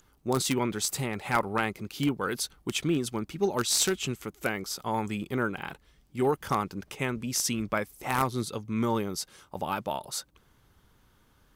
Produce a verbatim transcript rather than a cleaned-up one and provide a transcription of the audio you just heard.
Once you understand how to rank in keywords, which means when people are searching for things on the internet, your content can be seen by thousands of millions of eyeballs.